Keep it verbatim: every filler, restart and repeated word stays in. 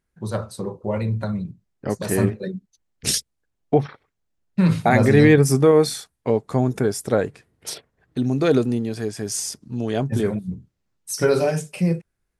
O sea, solo cuarenta mil. Es Ok. bastante. Uf, La Angry siguiente Birds dos o Counter-Strike. El mundo de los niños es, es muy es amplio. un- Pero ¿sabes qué?